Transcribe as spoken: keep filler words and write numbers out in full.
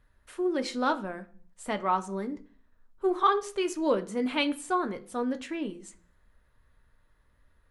"Foolish lover," said Rosalind, "who haunts these woods and hangs sonnets on the trees."